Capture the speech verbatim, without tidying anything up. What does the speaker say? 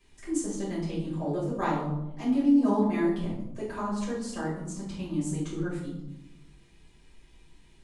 consisted in taking hold of the bridle and giving the old mare a kick that caused her to start instantaneously to her feet.